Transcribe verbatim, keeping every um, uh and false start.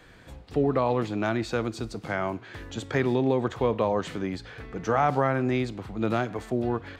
four dollars and ninety-seven cents a pound. Just paid a little over twelve dollars for these. But dry brining these before, the night before,